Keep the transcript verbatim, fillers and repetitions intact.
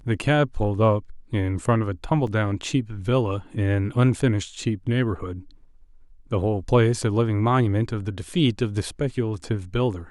The cab pulled up in front of a tumble-down cheap villa in an unfinished cheap neighborhood. The whole place a living monument of the defeat of the speculative builder.